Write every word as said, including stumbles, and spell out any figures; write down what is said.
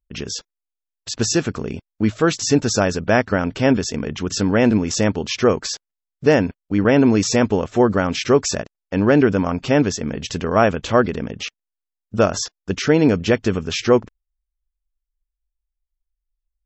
Specifically, we first synthesize a background canvas image with some randomly sampled strokes. Then, we randomly sample a foreground stroke set, and render them on canvas image to derive a target image. Thus, the training objective of the stroke